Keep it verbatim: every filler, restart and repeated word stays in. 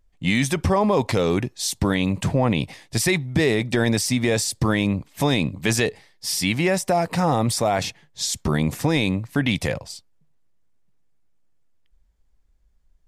Use the promo code spring twenty to save big during the C V S Spring Fling. Visit cvs.com slash spring fling for details.